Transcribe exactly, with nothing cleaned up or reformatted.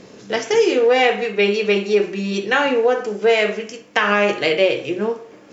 last time you wear a bit baggy baggy a bit now you want to wear pretty tight like that you know